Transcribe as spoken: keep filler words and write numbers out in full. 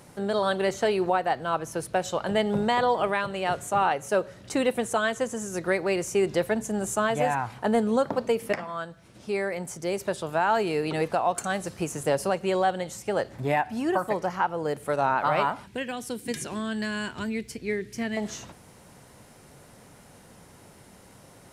In the middle, I'm going to show you why that knob is so special. And then metal around the outside. So two different sizes. This is a great way to see the difference in the sizes. Yeah. And then look what they fit on here in today's special value. You know, we've got all kinds of pieces there. So like the eleven inch skillet. Yeah. Beautiful Perfect. to have a lid for that, uh-huh. right? But it also fits on uh, on your t your ten inch